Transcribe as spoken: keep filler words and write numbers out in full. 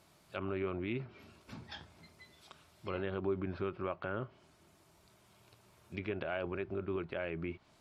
am na yoon wi bu la neexee booy bind suratul Waqi'a diggante aaya bu nekk nga dugal ci aaya bi